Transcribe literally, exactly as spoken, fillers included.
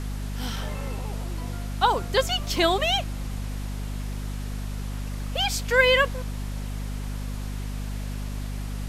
Oh, does he kill me? He straight up